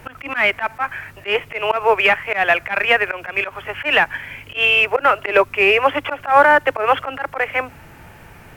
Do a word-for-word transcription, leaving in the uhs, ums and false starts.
última etapa de este nuevo viaje a la Alcarria de don Camilo José Cela. Y bueno, de lo que hemos hecho hasta ahora te podemos contar, por ejemplo,